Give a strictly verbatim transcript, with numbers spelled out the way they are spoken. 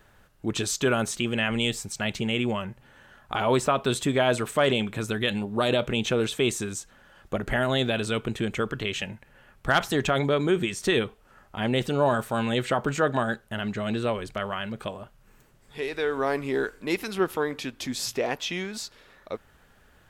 which has stood on Stephen Avenue since nineteen eighty-one. I always thought those two guys were fighting because they're getting right up in each other's faces, but apparently that is open to interpretation. Perhaps they're talking about movies, too. I'm Nathan Rohr, formerly of Shoppers Drug Mart, and I'm joined, as always, by Ryan McCullough. Hey there, Ryan here. Nathan's referring to two statues.